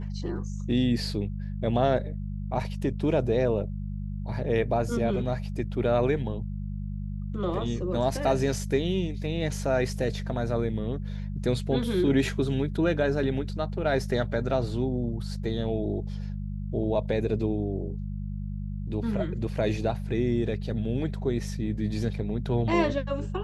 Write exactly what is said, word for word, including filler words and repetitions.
Martins. Isso. É uma a arquitetura dela é baseada na Uhum. arquitetura alemã. Nossa, Tem, então boto as fé. casinhas têm, têm essa estética mais alemã. E tem uns pontos Uhum. turísticos muito legais ali, muito naturais. Tem a Pedra Azul, tem o, o, a Pedra do, do, fra, Uhum. do Frade da Freira, que é muito conhecido e dizem que é muito É, eu romântico. já ouvi falar.